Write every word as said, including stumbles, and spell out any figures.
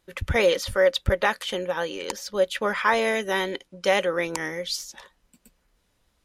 praise for its production values, which were higher than "Dead Ringers".